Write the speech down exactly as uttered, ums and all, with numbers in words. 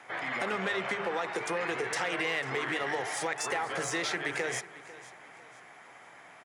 I know many people like to throw to the tight end, maybe in a little flexed out position because